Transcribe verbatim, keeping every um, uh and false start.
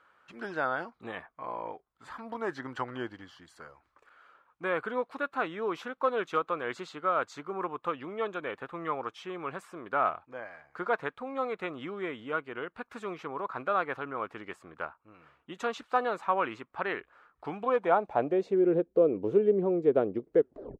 힘들잖아요. 네. 어, 삼 분에 지금 정리해드릴 수 있어요. 네, 그리고 쿠데타 이후 실권을 쥐었던 엘시시가 지금으로부터 육 년 전에 대통령으로 취임을 했습니다. 네. 그가 대통령이 된 이후의 이야기를 팩트 중심으로 간단하게 설명을 드리겠습니다. 음. 이천십사 년 사월 이십팔일 군부에 대한 반대 시위를 했던 무슬림 형제단 육백